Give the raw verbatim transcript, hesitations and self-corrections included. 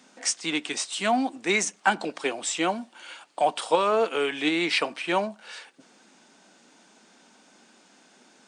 Il est question des incompréhensions entre les champions